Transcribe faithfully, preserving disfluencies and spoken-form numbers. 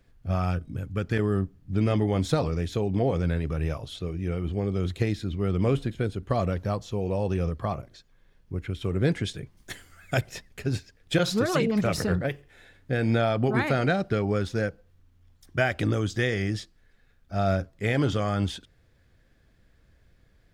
Uh, but they were the number one seller. They sold more than anybody else. So, you know, it was one of those cases where the most expensive product outsold all the other products, which was sort of interesting, right? Because just the really seat cover, right? And uh, what right. we found out, though, was that back in those days, uh, Amazon's